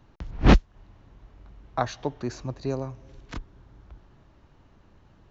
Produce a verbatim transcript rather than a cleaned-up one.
а что ты смотрела